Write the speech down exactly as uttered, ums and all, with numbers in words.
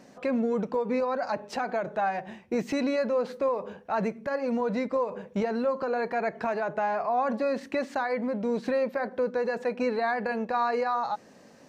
के मूड को भी और अच्छा करता है। इसीलिए दोस्तों अधिकतर इमोजी को येलो कलर का रखा जाता है। और जो इसके साइड में दूसरे इफेक्ट होते हैं जैसे कि रेड रंग का या